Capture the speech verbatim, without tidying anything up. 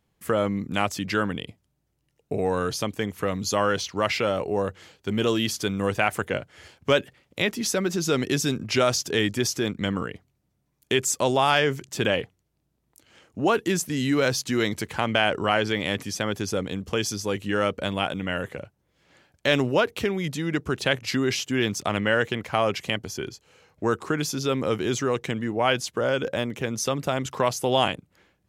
from Nazi Germany or something from Tsarist Russia or the Middle East and North Africa. But anti-Semitism isn't just a distant memory. It's alive today. What is the U S doing to combat rising anti-Semitism in places like Europe and Latin America? And what can we do to protect Jewish students on American college campuses, where criticism of Israel can be widespread and can sometimes cross the line